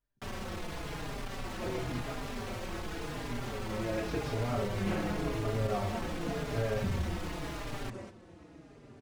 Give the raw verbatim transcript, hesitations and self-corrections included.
eccezionale in maniera eh,